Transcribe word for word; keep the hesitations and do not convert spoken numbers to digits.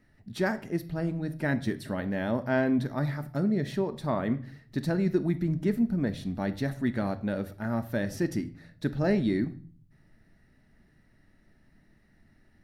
Jack is playing with gadgets right now, and I have only a short time to tell you that we've been given permission by Jeffrey Gardner of Our Fair City to play you